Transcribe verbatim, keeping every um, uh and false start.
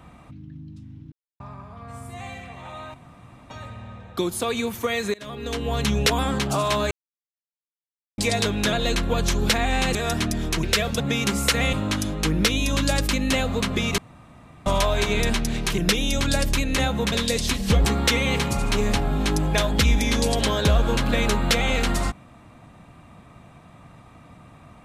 Go tell your friends that I'm the one you want. Oh, yeah, I'm not like what you had. Uh, we'll never be the same. With me, your life can never be the same. Oh yeah, can me, your life can never be. Let you drop again. Yeah, now I'll give you all my love and play no games.